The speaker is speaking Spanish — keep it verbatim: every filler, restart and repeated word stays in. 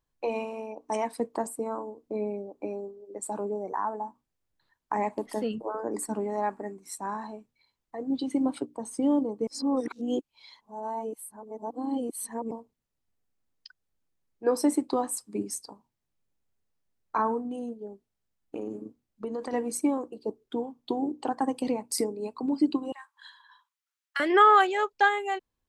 Eh, hay afectación eh, en el desarrollo del habla, hay afectación Sí, en el desarrollo del aprendizaje, hay muchísimas afectaciones de eso y ay, sabe, ay, sabe. No sé si tú has visto a un niño eh, viendo televisión y que tú, tú tratas de que reaccione y es como si tuviera. ah, no, ellos están en el